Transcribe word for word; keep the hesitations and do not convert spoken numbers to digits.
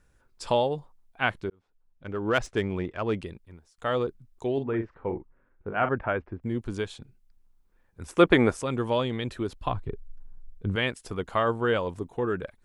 Tall, active, and arrestingly elegant in a scarlet, gold-laced coat that advertised his new position, and slipping the slender volume into his pocket, advanced to the carved rail of the quarter-deck.